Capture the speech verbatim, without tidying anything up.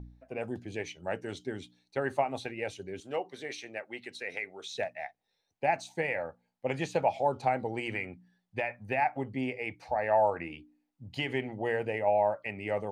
at every position, right? There's, there's Terry Fontenot said it yesterday. There's no position that we could say, hey, we're set at. That's fair, but I just have a hard time believing that that would be a priority given where they are and the other